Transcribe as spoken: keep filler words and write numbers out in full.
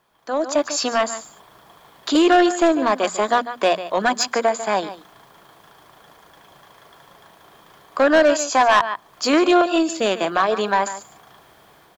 到着します。黄色い線まで下がってお待ちください。この列車はじゅう両編成で参ります。